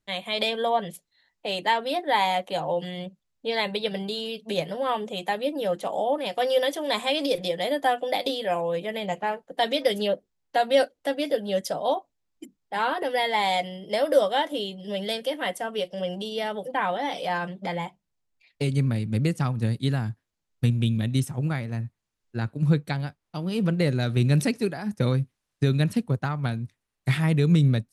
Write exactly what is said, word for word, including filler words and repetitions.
này hay đêm luôn. Thì tao biết là kiểu ừm, như là bây giờ mình đi biển đúng không, thì tao biết nhiều chỗ này, coi như nói chung là hai cái địa điểm đấy là tao cũng đã đi rồi, cho nên là tao tao biết được nhiều, tao biết tao biết được nhiều chỗ. Đó đâm ra là nếu được á thì mình lên kế hoạch cho việc mình đi à, Vũng Tàu với lại à, Đà Lạt. Ê, nhưng mày mày biết sao không trời, ý là mình mình mà đi sáu ngày là là cũng hơi căng á. Tao nghĩ vấn đề là về ngân sách trước đã. Trời ơi, giờ ngân sách của tao mà cả hai đứa mình mà